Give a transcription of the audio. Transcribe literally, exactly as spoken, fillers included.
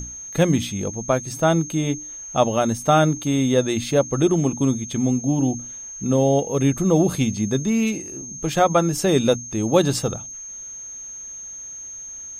کم شي. او په پاکستان کې، افغانستان کې یا د ایشیا په ډیرو ملکونو کې چې مونږ ګورو نو ریټونه وخیږي. د دې په شا باندې څه علت دی، وجه څه ده؟